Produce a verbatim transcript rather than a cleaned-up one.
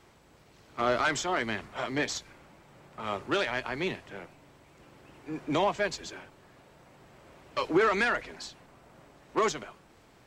Uh, I'm sorry, ma'am. Uh, miss. Uh, really, I, I mean it. Uh, n no offenses. Uh, uh, we're Americans. Roosevelt.